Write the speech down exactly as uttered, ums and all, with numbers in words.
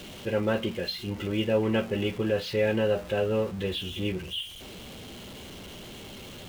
dramáticas, incluida una película, se han adaptado de sus libros.